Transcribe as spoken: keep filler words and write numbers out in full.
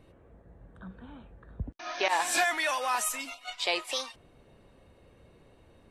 I'm back. Yeah. Turn me on, Y C. J T.